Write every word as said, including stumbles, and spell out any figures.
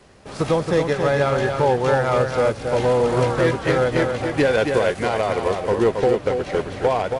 So don't take it right out of your cold warehouse that's below room temperature. Yeah, that's right. Not out of a, a real cold temperature, but